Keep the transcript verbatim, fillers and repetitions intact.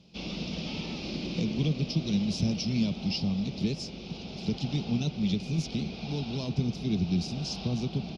E, burada çok önemli Selçuk'un yaptığı şu an bir pres. Rakibi oynatmayacaksınız ki bol bol alternatif üretebilirsiniz. Fazla top